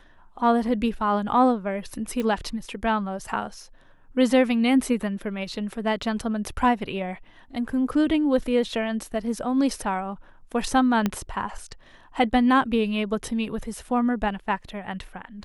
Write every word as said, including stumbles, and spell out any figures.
all that had befallen Oliver since he left Mister Brownlow's house, reserving Nancy's information for that gentleman's private ear, and concluding with the assurance that his only sorrow, for some months past, had been not being able to meet with his former benefactor and friend.